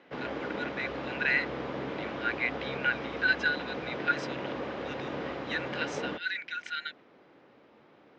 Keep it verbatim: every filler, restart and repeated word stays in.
ಕೊಟ್ಟು ಬರಬೇಕು. ಅಂದರೆ ನೀವು ಹಾಗೆ ಟೀಮ್ನ ಲೀಲಾಜಾಲವಾಗಿ ನಿಭಾಯಿಸೋರ್ನ ಹುಡುಕೋದು ಎಂಥ ಸವಾಲಿನ ಕೆಲಸನ